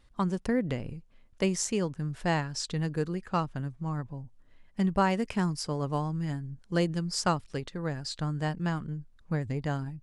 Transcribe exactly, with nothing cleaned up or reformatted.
On the third day they sealed them fast in a goodly coffin of marble, and by the counsel of all men laid them softly to rest on that mountain where they died.